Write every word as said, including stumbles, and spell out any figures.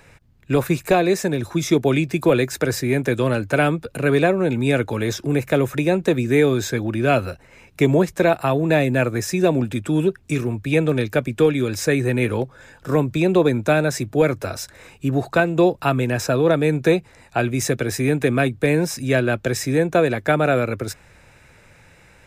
Los fiscales en el juicio político al expresidente Donald Trump revelaron el miércoles un escalofriante video de seguridad que muestra a una enardecida multitud irrumpiendo en el Capitolio el seis de enero, rompiendo ventanas y puertas y buscando amenazadoramente al vicepresidente Mike Pence y a la presidenta de la Cámara de Representantes.